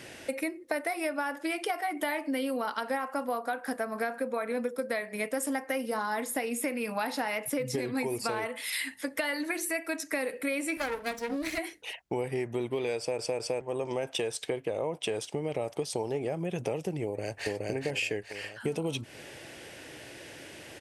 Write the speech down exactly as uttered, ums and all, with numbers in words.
लेकिन पता है ये बात भी है कि अगर दर्द नहीं हुआ, अगर आपका वर्कआउट खत्म हो गया, आपके बॉडी में बिल्कुल दर्द नहीं है, तो ऐसा लगता है यार सही से नहीं हुआ शायद से जिम बिल्कुल इस सही। बार, फिर कल फिर से कुछ कर क्रेज़ी करूँगा जिम में। वही बिल्कुल ऐसा सर सर मतलब मैं चेस्ट करके आया हूँ, चेस्ट में मैं रात को सोने गया, मेरे दर्द नहीं हो रहा है। मैंने कहा शिट! ये तो कुछ